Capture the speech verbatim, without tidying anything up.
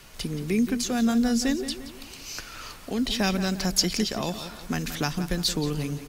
Winkel zueinander sind. Und ich habe dann tatsächlich auch meinen flachen Benzolring.